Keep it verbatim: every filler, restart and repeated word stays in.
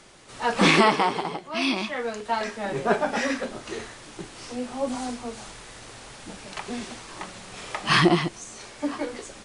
Okay. I wasn't sure, but we thought it probably would. Okay. Wait, hold on, hold on. Okay.